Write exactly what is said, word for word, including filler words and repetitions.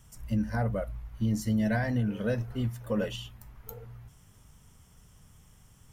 en Harvard y enseñará en el Radcliffe College.